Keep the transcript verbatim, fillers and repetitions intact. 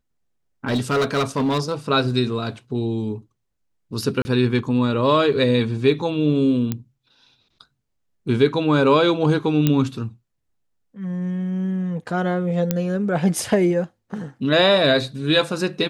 Aí ele fala aquela famosa frase dele lá, tipo, você prefere viver como um herói, é, viver como um, viver como um herói ou morrer como um monstro? Hum, caramba, eu já nem lembrava disso aí, ó. É, acho que devia fazer tempo